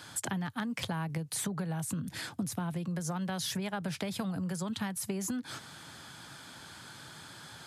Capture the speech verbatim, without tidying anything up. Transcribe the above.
ist eine Anklage zugelassen. Und zwar wegen besonders schwerer Bestechung im Gesundheitswesen.